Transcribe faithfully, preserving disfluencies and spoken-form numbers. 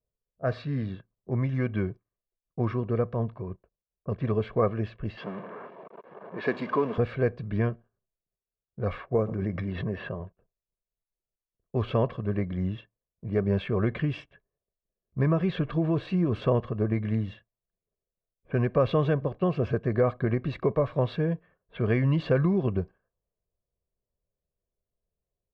assise au milieu d'eux, au jour de la Pentecôte, quand ils reçoivent l'Esprit Saint. Et cette icône reflète bien la foi de l'Église naissante. Au centre de l'Église, il y a bien sûr le Christ, mais Marie se trouve aussi au centre de l'Église. Ce n'est pas sans importance à cet égard que l'épiscopat français se réunisse à Lourdes